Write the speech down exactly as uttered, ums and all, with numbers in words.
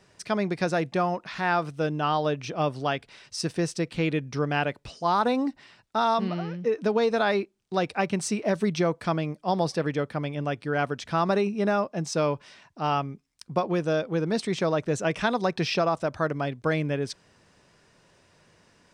It's coming because I don't have the knowledge of like sophisticated dramatic plotting. Um, mm. The way that I like, I can see every joke coming, almost every joke coming in like your average comedy, you know? And so, um, but with a, with a mystery show like this, I kind of like to shut off that part of my brain that is